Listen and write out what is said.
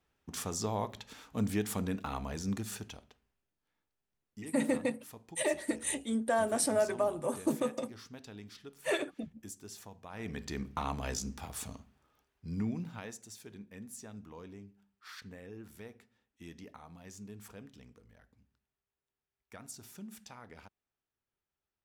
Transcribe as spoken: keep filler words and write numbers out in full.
gut versorgt und wird von den Ameisen gefüttert. Irgendwann verpuppt sich der Geruch. Und wenn im インターナショナルバンド。 Sommer der fertige Schmetterling schlüpft, ist es vorbei mit dem Ameisenparfum. Nun heißt es für den Enzianbläuling schnell weg, ehe die Ameisen den Fremdling bemerken. Ganze fünf Tage hat